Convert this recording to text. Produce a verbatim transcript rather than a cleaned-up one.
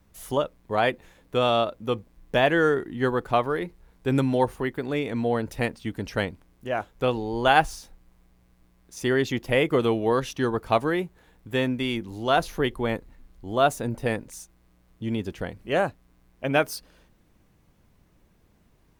flip, right? The the better your recovery, then the more frequently and more intense you can train. Yeah. The less serious you take or the worse your recovery, then the less frequent, less intense you need to train. Yeah. And that's